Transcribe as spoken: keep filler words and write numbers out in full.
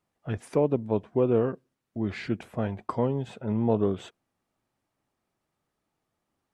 I thought about whether we should find coins and models.